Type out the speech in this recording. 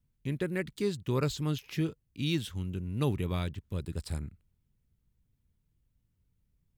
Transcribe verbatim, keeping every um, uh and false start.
Internet کِس دورس منز چھِ عیز ہُنٛد نوٚو رٮ۪واج پٲدٕ گژھان۔